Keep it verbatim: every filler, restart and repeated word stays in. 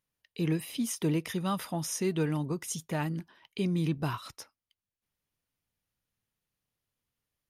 est le fils de l'écrivain français de langue occitane Émile Barthes.